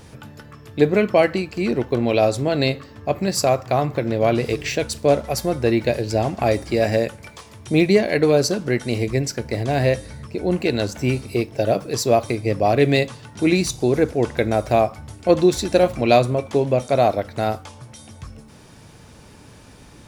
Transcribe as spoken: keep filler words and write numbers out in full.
Liberal party की रुकन मुलाजमा ने अपने साथ काम करने वाले एक शख्स पर असमत दरी का इल्ज़ाम आयद किया है। मीडिया एडवाइज़र ब्रिटनी हिगिंस का कहना है कि उनके नज़दीक एक तरफ इस वाक़े के बारे में पुलिस को रिपोर्ट करना था और दूसरी तरफ मुलाजमत को बरकरार रखना।